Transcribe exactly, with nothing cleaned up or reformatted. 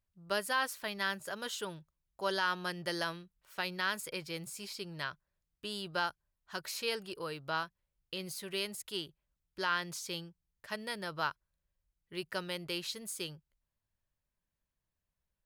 Bajaj finance ꯑꯃꯁꯨꯡ Cholamandalam finance ꯑꯦꯖꯦꯟꯁꯤꯁꯤꯡꯅ ꯄꯤꯕ ꯍꯛꯁꯦꯜꯒꯤ ꯑꯣꯏꯕ ꯏꯟꯁꯨꯔꯦꯟꯁꯀꯤ ꯄ꯭ꯂꯥꯟꯁꯤꯡ ꯈꯟꯅꯅꯕ ꯔꯤꯀꯃꯦꯟꯗꯦꯁꯟꯁꯤꯡ